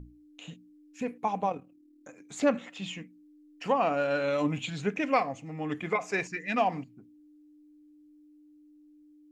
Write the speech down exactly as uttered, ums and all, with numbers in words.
Qui c'est pare-balles, heu, simple tissu. Tu vois, heu, on utilise le Kevlar en ce moment. Le Kevlar, c'est c'est énorme.